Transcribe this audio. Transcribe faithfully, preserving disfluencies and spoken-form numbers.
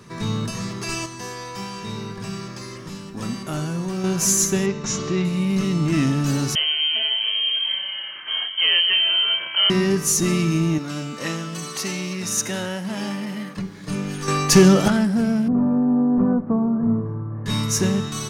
When I was sixteen years, I'd seen an empty sky, till I heard a voice said,